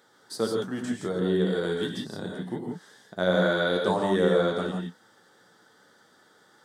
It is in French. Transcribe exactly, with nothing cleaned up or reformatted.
Seul plus tu peux aller euh, vite, euh, du coup. Euh, dans, les, euh, dans les